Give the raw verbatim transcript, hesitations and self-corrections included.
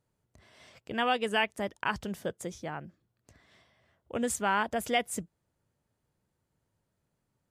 Genauer gesagt seit achtundvierzig Jahren. Und es war das letzte